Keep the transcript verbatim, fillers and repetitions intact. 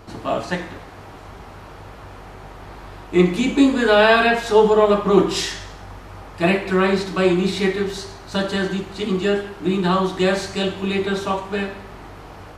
power sector. In keeping with I R F's overall approach, characterized by initiatives such as the Changer greenhouse gas calculator software,